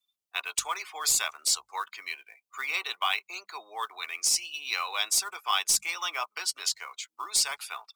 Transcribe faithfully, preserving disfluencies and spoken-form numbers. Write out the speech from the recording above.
and a twenty-four seven support community. Created by Inc award-winning C E O and certified scaling up business coach Bruce Eckfeldt.